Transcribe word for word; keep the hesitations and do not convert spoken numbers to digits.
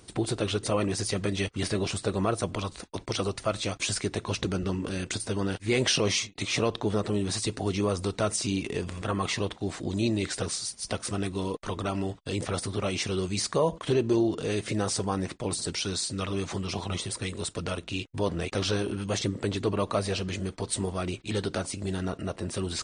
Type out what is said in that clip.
spółce, także cała inwestycja będzie dwudziestego szóstego marca, podczas otwarcia wszystkie te koszty będą przedstawione. Większość tych środków na tą inwestycję pochodziła z dotacji w ramach środków unijnych, z tak, z tak zwanego programu Infrastruktura i Środowisko, który był finansowany w Polsce przez Narodowy Fundusz Ochrony Środowiska i Gospodarki Wodnej. Także właśnie będzie dobra okazja, żebyśmy podsumowali, ile dotacji gmina na, na ten cel uzyskała.